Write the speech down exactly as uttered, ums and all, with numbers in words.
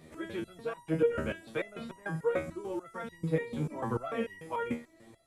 Richardson's after dinner events, famous for their bright, cool, refreshing taste and for variety parties.